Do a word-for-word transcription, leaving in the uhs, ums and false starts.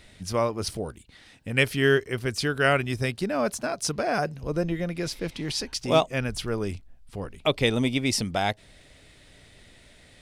So it was forty. And if you're if it's your ground and you think, you know, it's not so bad, well, then you're going to guess fifty or sixty, well, and it's really forty. Okay, let me give you some back.